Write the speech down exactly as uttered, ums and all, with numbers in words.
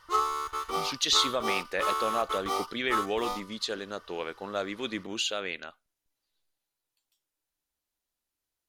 Successivamente è tornato a ricoprire il ruolo di vice allenatore con l'arrivo di Bruce Arena.